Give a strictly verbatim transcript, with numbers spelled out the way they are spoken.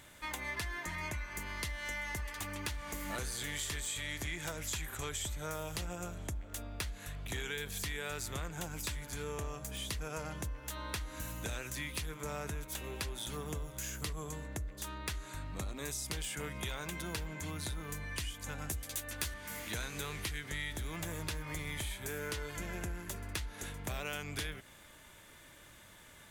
از ریشه چیدی هرچی کاشتم، گرفتی از من هرچی داشتم. دردی که بعد تو بزرگ شد، من اسمشو گندم گذاشتم. گندم که بیدونه نمیشه پرنده